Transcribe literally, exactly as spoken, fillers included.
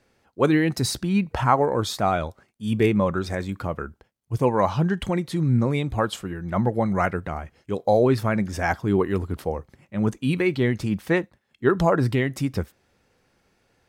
Whether you're into speed, power, or style, eBay Motors has you covered. With over one hundred twenty-two million parts for your number one ride or die, you'll always find exactly what you're looking for. And with eBay Guaranteed Fit, your part is guaranteed to